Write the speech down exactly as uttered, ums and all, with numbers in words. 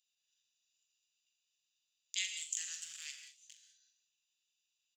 Пятница развратница.